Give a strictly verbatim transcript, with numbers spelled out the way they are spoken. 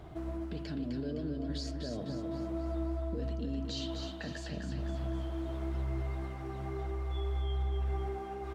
becoming a little more still with each exhale.